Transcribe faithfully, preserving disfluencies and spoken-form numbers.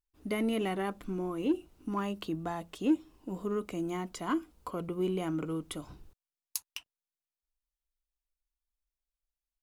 Daniel Arap Moi, Mwai Kibaki, Uhuru Kenyatta kod William Ruto.